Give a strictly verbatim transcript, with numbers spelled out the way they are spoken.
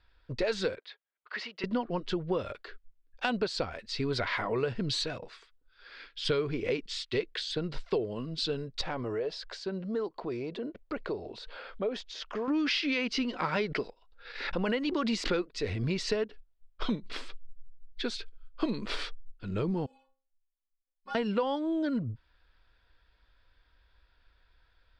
Desert, because he did not want to work, and besides he was a howler himself. So he ate sticks and thorns and tamarisks and milkweed and prickles, most excruciating idle, and when anybody spoke to him he said, "Humph," just humph, and no more. My long and